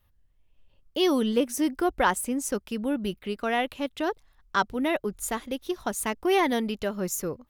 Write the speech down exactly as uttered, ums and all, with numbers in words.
এই উল্লেখযোগ্য প্ৰাচীন চকীবোৰ বিক্ৰী কৰাৰ ক্ষেত্ৰত আপোনাৰ উৎসাহ দেখি সঁচাকৈয়ে আনন্দিত হৈছোঁ।